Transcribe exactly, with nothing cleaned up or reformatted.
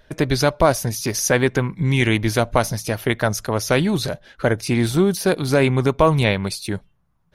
Совета Безопасности с Советом мира и безопасности Африканского союза характеризуются взаимодополняемостью.